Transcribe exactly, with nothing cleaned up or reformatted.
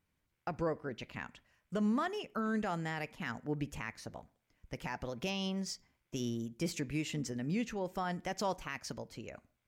a brokerage account. The money earned on that account will be taxable. The capital gains, the distributions in a mutual fund, that's all taxable to you.